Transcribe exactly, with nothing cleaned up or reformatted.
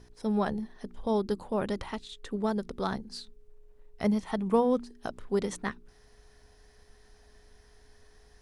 Someone had pulled the cord attached to one of the blinds, and it had rolled up with a snap.